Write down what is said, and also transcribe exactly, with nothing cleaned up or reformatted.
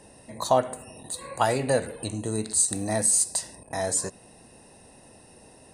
A caught spider into its nest as